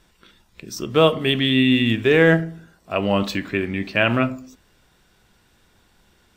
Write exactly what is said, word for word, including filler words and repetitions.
Okay, so about maybe there, I want to create a new camera.